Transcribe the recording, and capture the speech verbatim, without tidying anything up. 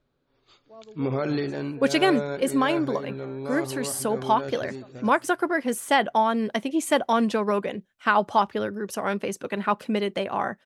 Which again is mind-blowing. Groups are so popular. Mark Zuckerberg has said on, I think he said on Joe Rogan, how popular groups are on Facebook and how committed they are